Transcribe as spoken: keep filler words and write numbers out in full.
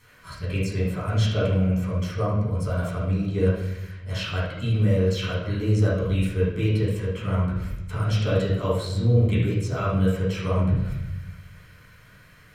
Ach, der geht zu den Veranstaltungen von Trump und seiner Familie. Er schreibt E-Mails, schreibt Leserbriefe, betet für Trump, veranstaltet auf Zoom Gebetsabende für Trump.